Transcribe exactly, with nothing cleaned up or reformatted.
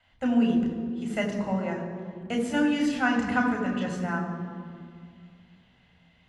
"Let them weep," he said to Kolya. "It's no use trying to comfort them just now.